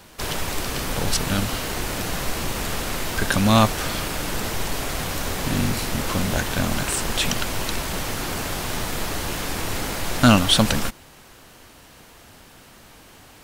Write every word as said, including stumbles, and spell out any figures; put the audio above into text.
both of them. Pick them up and you put them back down at fourteen. I don't know, something.